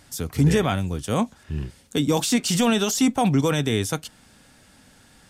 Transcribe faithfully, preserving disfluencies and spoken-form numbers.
굉장히 네. 많은 거죠. 음. 그러니까 역시 기존에도 수입한 물건에 대해서